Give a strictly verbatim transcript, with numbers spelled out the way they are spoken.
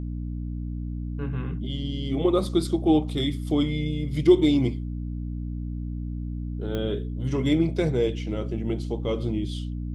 Uhum. E uma das coisas que eu coloquei foi videogame. É, videogame e internet, né? Atendimentos focados nisso.